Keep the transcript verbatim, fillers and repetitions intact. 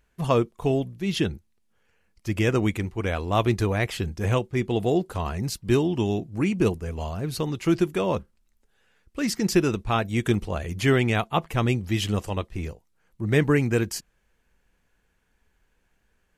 hope called Vision. Together we can put our love into action to help people of all kinds build or rebuild their lives on the truth of God. Please consider the part you can play during our upcoming Vision-a-thon appeal, remembering that it's